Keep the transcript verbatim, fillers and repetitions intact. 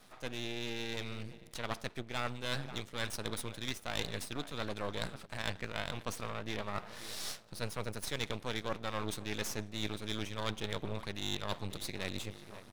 Di, cioè la parte più grande di influenza da questo punto di vista è innanzitutto dalle droghe, è anche è un po' strano da dire, ma sono tentazioni che un po' ricordano l'uso di L S D, l'uso di allucinogeni o comunque di no, appunto psichedelici.